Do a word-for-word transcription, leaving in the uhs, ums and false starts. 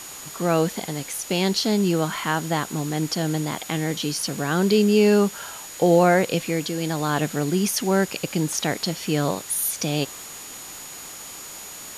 growth and expansion, you will have that momentum and that energy surrounding you. Or if you're doing a lot of release work, it can start to feel stale.